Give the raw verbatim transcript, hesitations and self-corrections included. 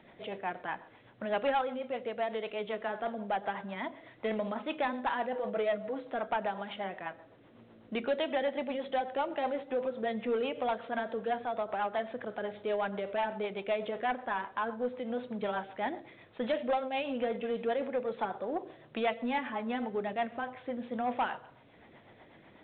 Jakarta. Menanggapi hal ini, pihak D P R D D K I Jakarta membantahnya dan memastikan tak ada pemberian booster pada masyarakat. Dikutip dari Tribunnews dot com, Kamis dua puluh sembilan Juli, pelaksana tugas atau P L T Sekretaris Dewan D P R D D K I Jakarta, Agustinus menjelaskan, sejak bulan Mei hingga Juli dua ribu dua puluh satu, pihaknya hanya menggunakan vaksin Sinovac.